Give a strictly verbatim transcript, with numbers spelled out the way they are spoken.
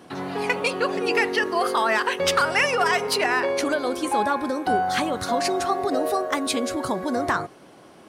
哟，你看这多好呀，敞亮又安全。除了楼梯走道不能堵，还有逃生窗不能封，安全出口不能挡。